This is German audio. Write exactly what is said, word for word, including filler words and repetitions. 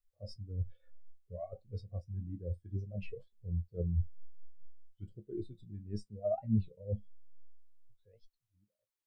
passende, ja, die besser passende Leader für diese Mannschaft. Und ähm, die Truppe ist jetzt über die nächsten Jahre eigentlich auch recht gut